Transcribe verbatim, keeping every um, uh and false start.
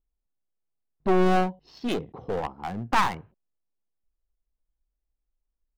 多谢款待。